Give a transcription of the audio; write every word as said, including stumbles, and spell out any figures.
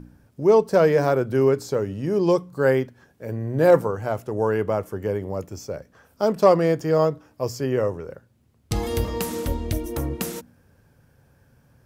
We'll tell you how to do it so you look great and never have to worry about forgetting what to say. I'm Tom Antion. I'll see you over there.